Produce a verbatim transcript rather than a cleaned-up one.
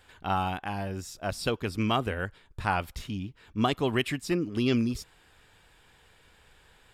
uh, as Ahsoka's mother, Pav T. Michael Richardson, Liam Neeson.